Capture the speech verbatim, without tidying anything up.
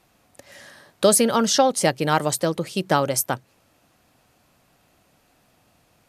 Tosin on Scholziakin arvosteltu hitaudesta.